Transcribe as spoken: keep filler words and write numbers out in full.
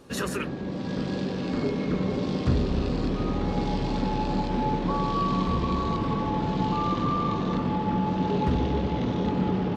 発射する。